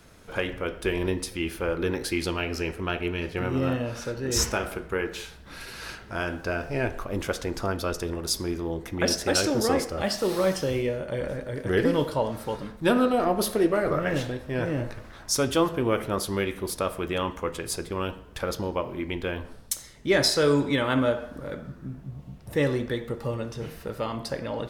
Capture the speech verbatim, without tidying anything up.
paper doing an interview for Linux User magazine for Maggie Mead. Do you remember yes, that? Yes, I do. Stamford Bridge. And uh, yeah, quite interesting times. I was doing a lot of Smoothwall community I, I and open source stuff. I still write a, a, a, a really? kernel column for them. No, no, no. I was pretty aware of that, yeah. actually. Yeah. yeah. Okay. So John's been working on some really cool stuff with the ARM project. So do you want to tell us more about what you've been doing? Yeah. So you know, I'm a, a fairly big proponent of, of ARM technology.